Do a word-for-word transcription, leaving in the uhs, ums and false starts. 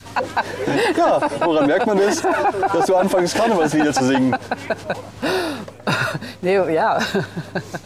Ja, woran merkt man das? Dass du anfängst, Karnevalslieder zu singen. Nee, ja.